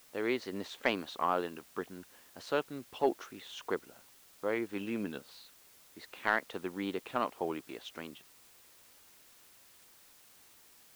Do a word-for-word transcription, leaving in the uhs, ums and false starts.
There is in this famous island of Britain a certain paltry scribbler, very voluminous, whose character the reader cannot wholly be a stranger.